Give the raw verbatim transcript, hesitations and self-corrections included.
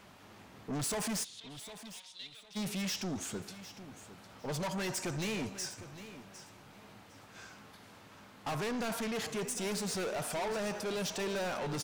Und Sophies, Sophies negativ einstufen. Aber das machen wir jetzt gerade nicht. Auch wenn da vielleicht jetzt Jesus einen Fall hat wollen stellen oder